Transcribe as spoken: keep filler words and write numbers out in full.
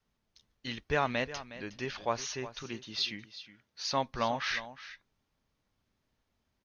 Ils permettent de défroisser tous les tissus, sans planche,